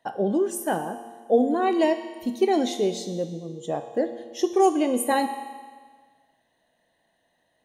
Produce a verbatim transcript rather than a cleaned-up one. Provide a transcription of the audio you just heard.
olursa onlarla fikir alışverişinde bulunacaktır. Şu problemi sen